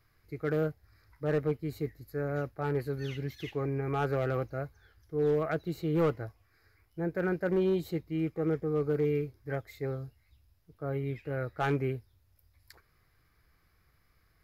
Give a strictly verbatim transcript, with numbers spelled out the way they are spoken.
तिकडं बऱ्यापैकी शेतीचा पाहण्याचा जो दृष्टिकोन माझावाला होता तो अतिशय हे होता. नंतर नंतर मी शेती टोमॅटो वगैरे द्राक्ष काही कांदे